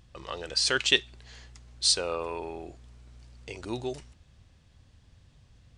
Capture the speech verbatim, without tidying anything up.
Um, I'm going to search it. So in Google,